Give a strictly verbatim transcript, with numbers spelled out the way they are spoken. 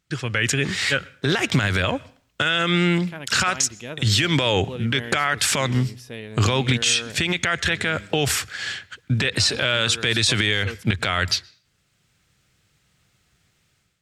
ieder geval beter in. Ja. Lijkt mij wel. Um, gaat Jumbo de kaart van Roglic vingerkaart trekken? Of de, uh, spelen ze weer de kaart